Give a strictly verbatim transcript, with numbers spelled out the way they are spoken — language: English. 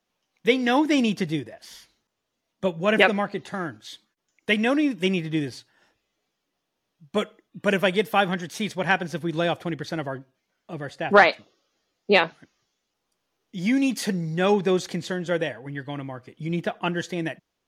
They know they need to do this. But what if yep. the market turns? They know they need to do this. But but if I get five hundred seats, what happens if we lay off twenty percent of our of our staff? Right. Yeah. You need to know those concerns are there when you're going to market. You need to understand that.